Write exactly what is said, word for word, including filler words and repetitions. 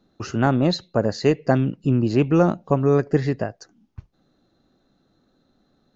evolucionar més per a ser tan invisible com l'electricitat.